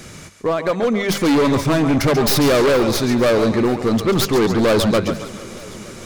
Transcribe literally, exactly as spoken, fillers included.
Right, got more news for you on the famed and troubled C R L, the City Rail Link in Auckland. It's been a story of delays and budget